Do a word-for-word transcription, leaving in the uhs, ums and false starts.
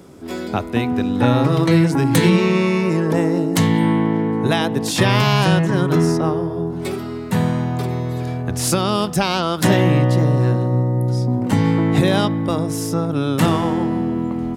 I think that love is the healing light that shines in us all. And sometimes angels help us along.